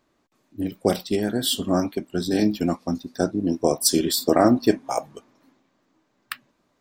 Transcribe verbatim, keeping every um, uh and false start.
Nel quartiere sono anche presenti una quantità di negozi, ristoranti e pub.